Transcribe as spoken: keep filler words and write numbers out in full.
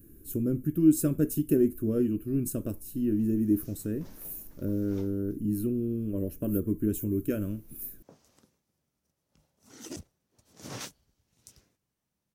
Ils sont même plutôt sympathiques avec toi. Ils ont toujours une sympathie vis-à-vis des Français. Euh, ils ont... Alors, je parle de la population locale, hein.